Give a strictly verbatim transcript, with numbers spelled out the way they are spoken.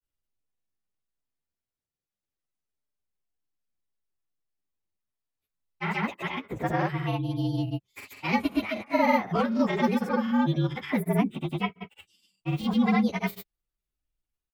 أنتِ عندِك حق بصراحة يعني أنا فكرة حتى برضه بصراحة الفتحة الزمن يعني في دي